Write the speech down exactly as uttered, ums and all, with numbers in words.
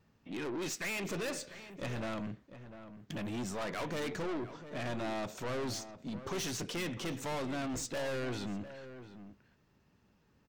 You know, we stand for this, and um, and he's like, okay, cool, and uh, throws, he pushes the kid, kid falls down the stairs, and